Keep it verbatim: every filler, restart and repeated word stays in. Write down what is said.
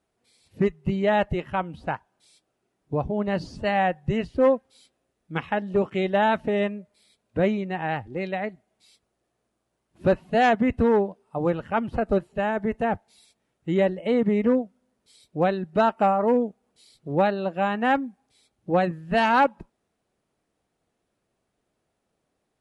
في الديات خمسة، وهنا السادس محل خلاف بين أهل العلم. فالثابت أو الخمسة الثابتة هي الإبل والبقر والغنم والذهب